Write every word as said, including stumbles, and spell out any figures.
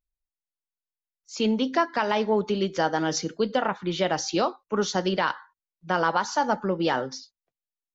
S'indica que l'aigua utilitzada en el circuit de refrigeració procedirà de la bassa de pluvials.